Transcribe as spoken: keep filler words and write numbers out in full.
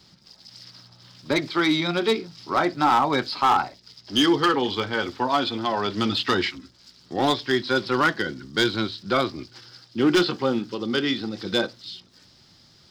Big Three unity, right now it's high. New hurdles ahead for Eisenhower administration. Wall Street sets a record. Business doesn't. New discipline for the middies and the cadets.